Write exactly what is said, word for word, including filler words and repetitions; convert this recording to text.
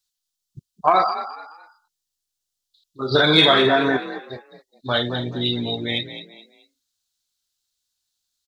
और बजरंगी भाईजान में भाईजान की मूवी